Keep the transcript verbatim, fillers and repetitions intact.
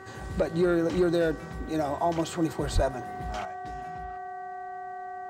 But you're, you're there, you know, almost twenty-four seven.